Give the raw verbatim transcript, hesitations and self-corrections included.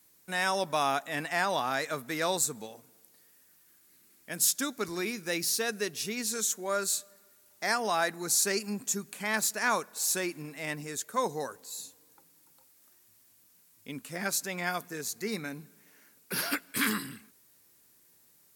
an alibi, an ally of Beelzebul. And stupidly, they said that Jesus was allied with Satan to cast out Satan and his cohorts. In casting out this demon,